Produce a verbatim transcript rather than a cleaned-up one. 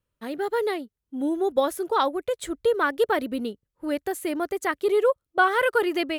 ନାଇଁ ବାବା ନାଇଁ, ମୁଁ ମୋ ବସ୍‌ଙ୍କୁ ଆଉ ଗୋଟେ ଛୁଟି ମାଗିପାରିବିନି । ହୁଏତ ସେ ମତେ ଚାକିରିରୁ ବାହାର କରିଦେବେ ।